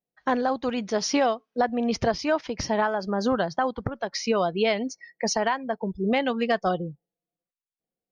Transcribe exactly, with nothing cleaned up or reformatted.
En l'autorització, l'Administració fixarà les mesures d'autoprotecció adients que seran de compliment obligatori.